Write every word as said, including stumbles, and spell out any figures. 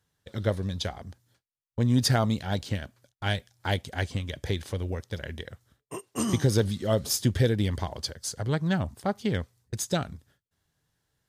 a government job. When you tell me I can't, I, I, I can't get paid for the work that I do because of, of stupidity in politics, I'm like, no, fuck you. It's done.